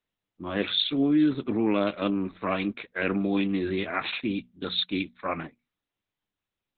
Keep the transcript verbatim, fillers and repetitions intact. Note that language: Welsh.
Mae'r swydd rhywle yn Ffrainc er mwyn iddi allu dysgu Ffrangeg.